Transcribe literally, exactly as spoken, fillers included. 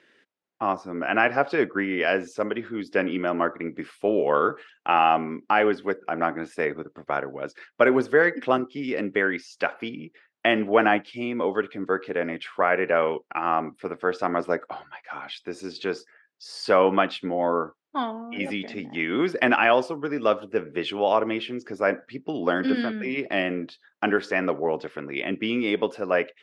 Awesome. And I'd have to agree, as somebody who's done email marketing before, um, I was with, I'm not going to say who the provider was, but it was very clunky and very stuffy. And when I came over to ConvertKit and I tried it out um, for the first time, I was like, oh my gosh, this is just so much more Oh, easy to that. use. And I also really loved the visual automations because I people learn Mm. differently and understand the world differently. And being able to like